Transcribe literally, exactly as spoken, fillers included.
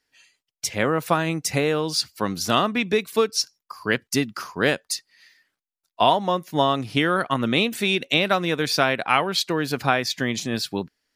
Terrifying tales from zombie Bigfoot's cryptid crypt. All month long here on the main feed and on the other side, our stories of high strangeness will